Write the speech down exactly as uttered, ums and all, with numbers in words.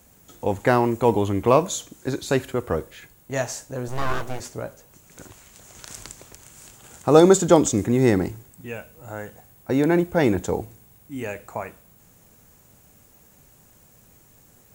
of gown, goggles and gloves. Is it safe to approach? Yes, there is no obvious threat. Okay. Hello, Mister Johnson, can you hear me? Yeah, hi. Are you in any pain at all? Yeah, quite.